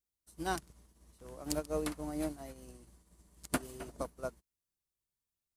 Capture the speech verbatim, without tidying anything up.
na. So ang gagawin ko ngayon ay ipa-plug